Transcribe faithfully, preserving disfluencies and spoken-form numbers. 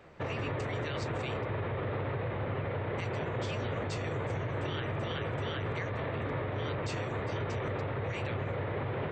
leaving three thousand feet. Echo Kilo two four five five five, air Boeing one two, contact radar.